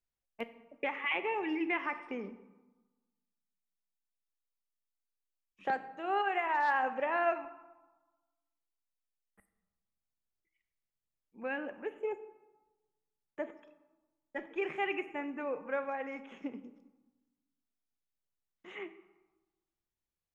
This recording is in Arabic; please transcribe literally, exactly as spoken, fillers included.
فيها حاجة والليل فيها حاجتين. شطورة، برافو. والله بصي، تفكير تفكير خارج الصندوق، برافو عليكي.